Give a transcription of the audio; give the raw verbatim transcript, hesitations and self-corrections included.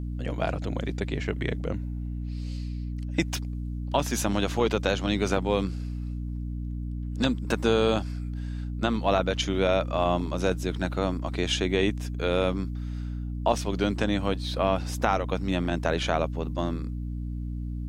nagyon várhatunk majd itt a későbbiekben. Itt azt hiszem, hogy a folytatásban igazából nem, tehát, ö, nem alábecsülve a, az edzőknek a, a készségeit, ö, az fog dönteni, hogy a sztárokat milyen mentális állapotban